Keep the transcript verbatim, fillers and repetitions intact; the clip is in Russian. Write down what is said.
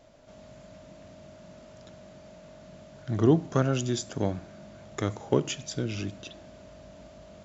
группа рождество как хочется жить